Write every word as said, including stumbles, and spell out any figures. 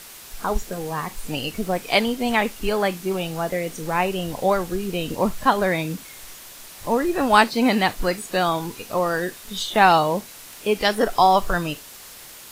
helps relax me. Because, like, anything I feel like doing, whether it's writing or reading or coloring or even watching a Netflix film or show, it does it all for me.